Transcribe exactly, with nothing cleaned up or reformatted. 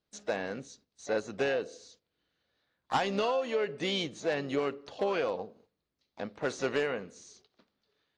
stance says this, I know your deeds and your toil and perseverance,